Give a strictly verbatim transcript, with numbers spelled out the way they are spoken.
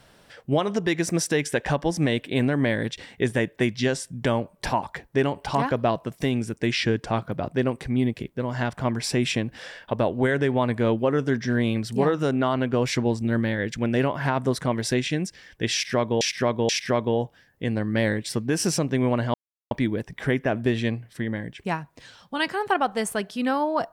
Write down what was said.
One of the biggest mistakes that couples make in their marriage is that they just don't talk. They don't talk yeah. about the things that they should talk about. They don't communicate. They don't have conversation about where they want to go. What are their dreams? Yeah. What are the non-negotiables in their marriage? When they don't have those conversations, they struggle, struggle, struggle in their marriage. So this is something we want to help you with, create that vision for your marriage. Yeah. When I kind of thought about this, like, you know,